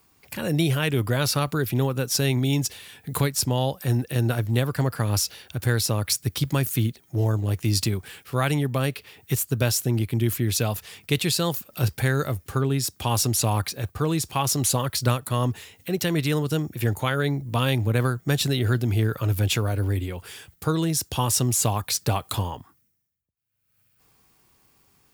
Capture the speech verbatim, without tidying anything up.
kind of knee-high to a grasshopper, if you know what that saying means, quite small, and, and I've never come across a pair of socks that keep my feet warm like these do. For riding your bike, it's the best thing you can do for yourself. Get yourself a pair of Pearlie's Possum Socks at pearlies possum socks dot com. Anytime you're dealing with them, if you're inquiring, buying, whatever, mention that you heard them here on Adventure Rider Radio. pearlies possum socks dot com.